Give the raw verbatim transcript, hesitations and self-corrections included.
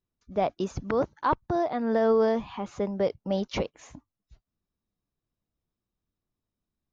that is both upper and lower Hessenberg matrix.